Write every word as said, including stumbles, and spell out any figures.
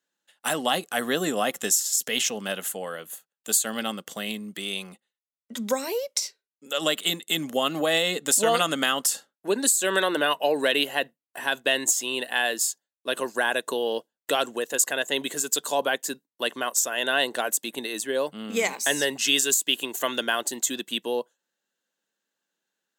I like. I really like this spatial metaphor of the Sermon on the Plain being right. Like in, in one way, the Sermon well, on the Mount. Wouldn't the Sermon on the Mount already had have been seen as like a radical God with us kind of thing, because it's a callback to like Mount Sinai and God speaking to Israel. Mm. Yes, and then Jesus speaking from the mountain to the people.